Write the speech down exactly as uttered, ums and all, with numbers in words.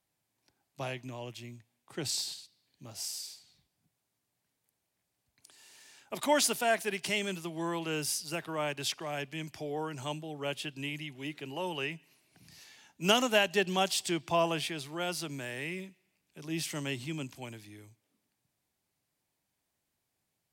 by acknowledging Christmas. Of course, the fact that he came into the world as Zechariah described, being poor and humble, wretched, needy, weak, and lowly, none of that did much to polish his resume, at least from a human point of view.